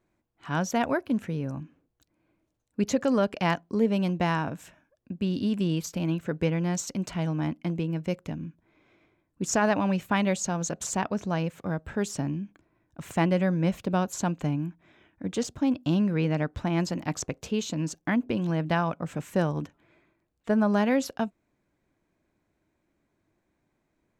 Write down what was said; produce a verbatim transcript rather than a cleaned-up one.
How's that working for you? We took a look at living in B E V, B E V standing for bitterness, entitlement, and being a victim. We saw that when we find ourselves upset with life or a person, offended or miffed about something, or just plain angry that our plans and expectations aren't being lived out or fulfilled, then the letters of